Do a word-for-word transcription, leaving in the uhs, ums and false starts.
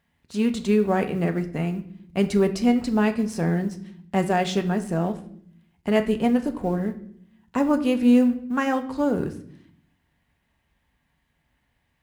you to do right in everything, and to attend to my concerns as I should myself, and at the end of the quarter I will give you my old clothes,